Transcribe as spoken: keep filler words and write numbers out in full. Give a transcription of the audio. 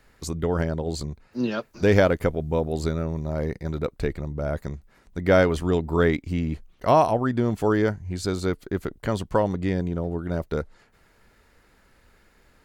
the door handles, and yep. they had a couple bubbles in them, and I ended up taking them back. And the guy was real great. He, oh, I'll redo them for you. He says, if, if it becomes a problem again, you know, we're going to have to